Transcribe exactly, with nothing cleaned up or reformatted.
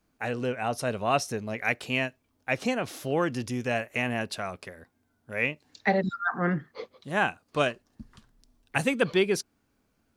I live outside of Austin. Like I can't, I can't afford to do that and have childcare. Right. I didn't know that one. Yeah. But I think the biggest